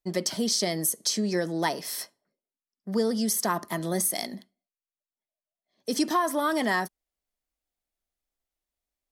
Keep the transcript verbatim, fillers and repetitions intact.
invitations to your life, will you stop and listen? If you pause long enough,